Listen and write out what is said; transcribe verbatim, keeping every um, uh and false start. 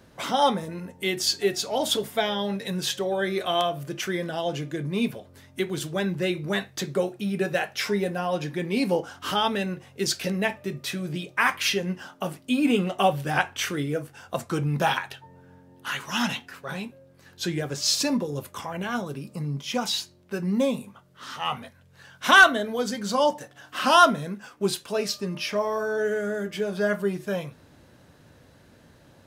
Haman, it's, it's also found in the story of the tree of knowledge of good and evil. It was when they went to go eat of that tree of knowledge of good and evil. Haman is connected to the action of eating of that tree of, of good and bad. Ironic, right? So you have a symbol of carnality in just the name, Haman. Haman was exalted. Haman was placed in charge of everything.